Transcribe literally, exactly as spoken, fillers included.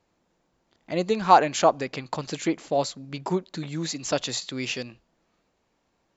anything hard and sharp that can concentrate force would be good to use in such a situation